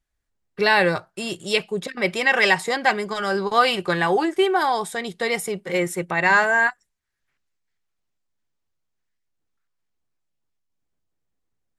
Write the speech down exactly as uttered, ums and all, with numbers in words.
Claro, y, y escúchame, ¿tiene relación también con Old Boy, con la última, o son historias se- eh, separadas?